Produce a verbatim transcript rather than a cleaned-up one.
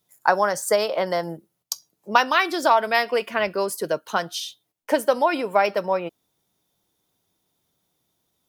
I want to say, and then my mind just automatically kind of goes to the punch. Because the more you write, the more you